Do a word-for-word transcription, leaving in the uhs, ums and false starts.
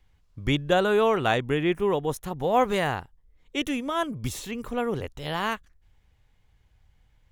বিদ্যালয়ৰ লাইব্ৰেৰীটোৰ অৱস্থা বৰ বেয়া। এইটো ইমান বিশৃংখল আৰু লেতেৰা।